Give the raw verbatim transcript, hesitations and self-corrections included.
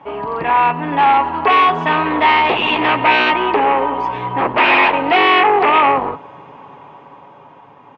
They would have enough the world someday. Nobody knows, nobody knows.